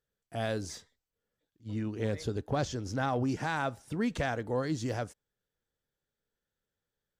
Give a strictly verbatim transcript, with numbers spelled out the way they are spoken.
as you answer the questions. Now, we have three categories. You have